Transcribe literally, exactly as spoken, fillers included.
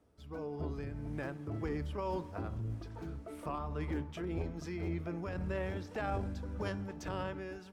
Roll in and the waves roll out. Follow your dreams even when there's doubt. When the time is